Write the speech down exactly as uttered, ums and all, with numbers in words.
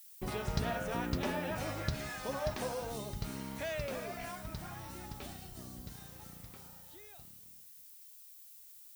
Just as I am. Oh, oh. Hey.